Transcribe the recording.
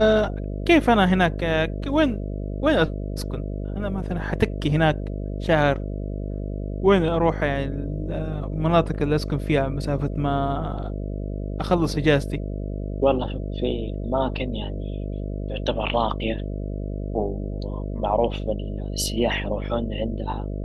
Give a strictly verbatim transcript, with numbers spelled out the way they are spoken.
آه، كيف أنا هناك؟ آه، ك- وين وين أسكن؟ أنا مثلا حتكي هناك شهر. وين أروح يعني المناطق اللي أسكن فيها مسافة ما أخلص إجازتي؟ والله شوف، في أماكن يعني تعتبر راقية ومعروف السياح يروحون عندها.